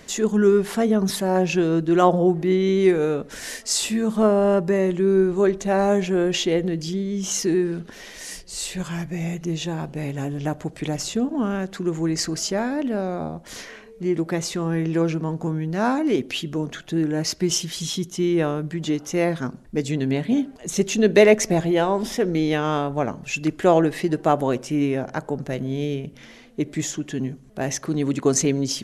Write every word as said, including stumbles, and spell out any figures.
Sur le faïençage de l'enrobé, euh, sur euh, ben, le voltage chez N dix, euh, sur euh, ben, déjà ben, la, la population, hein, tout le volet social, euh, les locations et le logement communal, et puis bon, toute la spécificité euh, budgétaire ben, d'une mairie. C'est une belle expérience, mais euh, voilà, je déplore le fait de ne pas avoir été accompagnée et plus soutenue. Parce qu'au niveau du conseil municipal,